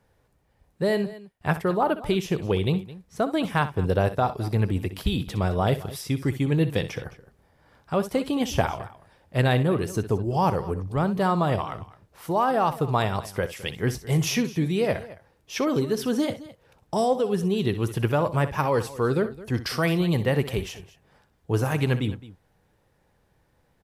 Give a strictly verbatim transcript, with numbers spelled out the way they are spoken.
Then, after a lot of patient waiting, something happened that I thought was going to be the key to my life of superhuman adventure. I was taking a shower, and I noticed that the water would run down my arm, fly off of my outstretched fingers, and shoot through the air. Surely this was it. All that was needed was to develop my powers further through training and dedication. Was I going to be